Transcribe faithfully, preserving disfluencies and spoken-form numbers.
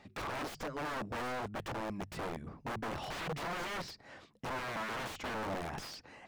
constantly aware between the two. We behold Jesus and we master less.